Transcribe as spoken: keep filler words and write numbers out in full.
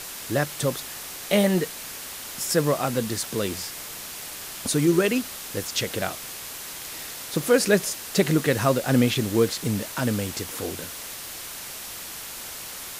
laptops, and several other displays. So you ready? Let's check it out. So first, let's take a look at how the animation works in the animated folder.